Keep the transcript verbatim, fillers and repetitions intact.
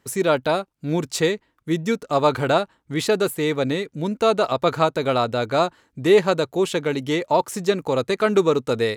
ಉಸಿರಾಟ, ಮೂರ್ಛೆ, ವಿದ್ಯುತ್ ಅವಘಡ, ವಿಷದ ಸೇವನೆ ಮುಂತಾದ ಅಪಘಾತಗಳಾದಾಗ ದೇಹದ ಕೋಶಗಳಿಗೆ ಆಕ್ಸಿಜನ್ ಕೊರತೆ ಕಂಡುಬರುತ್ತದೆ.